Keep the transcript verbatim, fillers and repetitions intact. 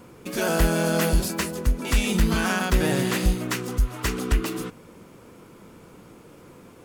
Cause in my bed